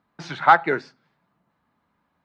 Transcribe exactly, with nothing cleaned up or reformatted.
Esses hackers